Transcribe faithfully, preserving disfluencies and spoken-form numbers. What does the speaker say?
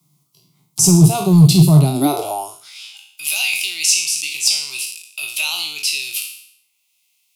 So without going too far down the rabbit hole, value theory seems to be concerned with evaluative